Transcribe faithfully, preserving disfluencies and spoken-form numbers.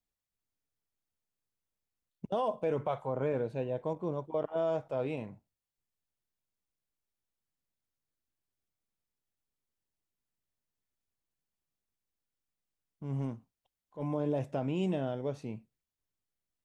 No, pero para correr, o sea, ya con que uno corra está bien. Ujú. Como en la estamina, algo así.